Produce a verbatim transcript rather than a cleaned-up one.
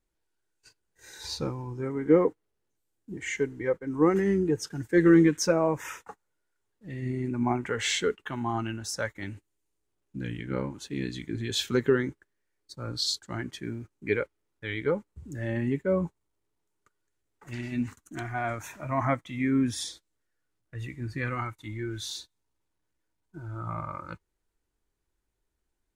So there we go. It should be up and running. It's configuring itself, and the monitor should come on in a second. There you go. See, as you can see, it's flickering. So I was trying to get up. There you go. There you go. And I have, I don't have to use, as you can see, I don't have to use uh,